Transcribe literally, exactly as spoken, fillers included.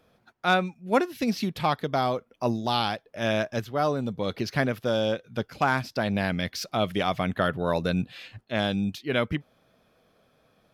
Um, one of the things you talk about a lot uh, as well in the book is kind of the the class dynamics of the avant-garde world, and and you know people